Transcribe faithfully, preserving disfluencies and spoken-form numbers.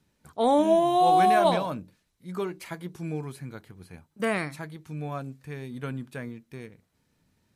어, 왜냐하면 이걸 자기 부모로 생각해 보세요. 네. 자기 부모한테 이런 입장일 때